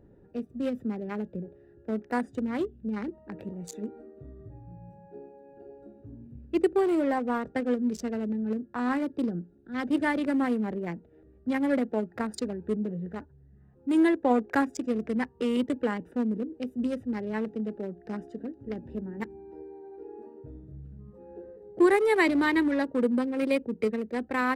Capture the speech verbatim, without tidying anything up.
S B S മലയാളത്തിൽ പോഡ്കാസ്റ്റുമായി ഞാൻ അഖിലശ്രീ. ഇതുപോലെയുള്ള വാർത്തകളും വിശകലനങ്ങളും ആഴത്തിലും ആധികാരികമായും അറിയാൻ ഞങ്ങളുടെ പോഡ്കാസ്റ്റുകൾ പിന്തുടരുക. നിങ്ങൾ പോഡ്കാസ്റ്റ് കേൾക്കുന്ന ഏത് പ്ലാറ്റ്ഫോമിലും എസ് ബി എസ് മലയാളത്തിന്റെ പോഡ്കാസ്റ്റുകൾ ലഭ്യമാണ്. കുറഞ്ഞ വരുമാനമുള്ള കുടുംബങ്ങളിലെ കുട്ടികൾക്ക് പ്രാ